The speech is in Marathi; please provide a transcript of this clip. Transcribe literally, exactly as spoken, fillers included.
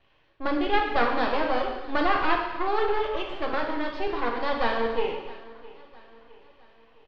मंदिरात जाऊन आल्यावर मला आत खोलवर एक समाधानाची भावना जाणवते.